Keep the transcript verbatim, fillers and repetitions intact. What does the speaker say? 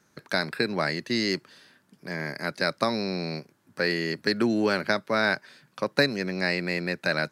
การเคลื่อนไหวที่อาจจะต้องไปไปดูนะครับว่าเขาเต้นกันยังไงในในแต่ละ